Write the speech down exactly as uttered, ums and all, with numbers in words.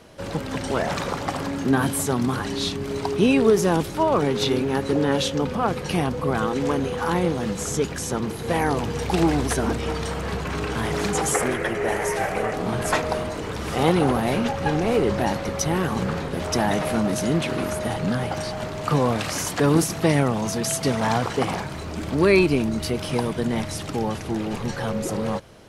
Well, not so much. He was out foraging at the National Park campground when the island sicked some feral ghouls on him. Island's a sneaky bastard when it wants to be. Anyway, he made it back to town, but died from his injuries that night. Of course, those ferals are still out there, waiting to kill the next poor fool who comes along.